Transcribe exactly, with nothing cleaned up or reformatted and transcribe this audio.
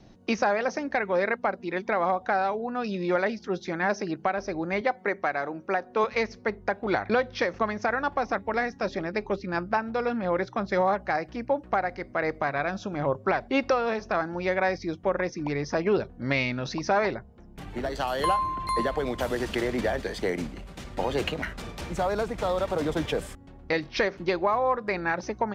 Isabela se encargó de repartir el trabajo a cada uno y dio las instrucciones a seguir para, según ella, preparar un plato espectacular. Los chefs comenzaron a pasar por las estaciones de cocina dando los mejores consejos a cada equipo para que prepararan su mejor plato, y todos estaban muy agradecidos por recibir esa ayuda, menos Isabela. Y la Isabela, ella pues muchas veces quiere brillar, entonces que brille. Ojo, se quema. Isabela es dictadora, pero yo soy chef. El chef llegó a ordenarse comer